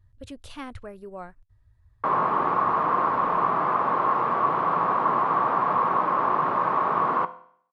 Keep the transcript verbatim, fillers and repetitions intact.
but you can't where you are.